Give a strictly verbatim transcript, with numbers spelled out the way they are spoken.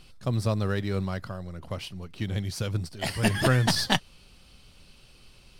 comes on the radio in my car, I'm going to question what Q ninety-seven's doing playing Prince.